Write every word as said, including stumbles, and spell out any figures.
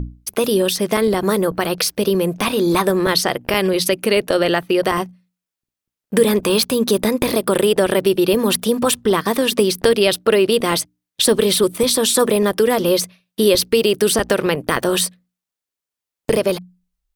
Asterio se dan la mano para experimentar el lado más arcano y secreto de la ciudad. Durante este inquietante recorrido reviviremos tiempos plagados de historias prohibidas sobre sucesos sobrenaturales y espíritus atormentados. Revela